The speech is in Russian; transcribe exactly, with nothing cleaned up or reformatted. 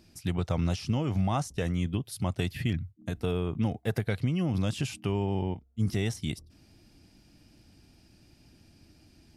либо там ночной, в маске они идут смотреть фильм. Это, ну, это как минимум значит, что интерес есть.